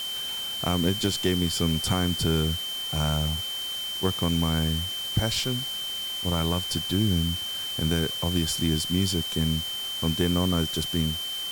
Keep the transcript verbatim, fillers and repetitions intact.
Um, it just gave me some time to uh, work on my passion, what I love to do, and, and that obviously is music. And from then on, I've just been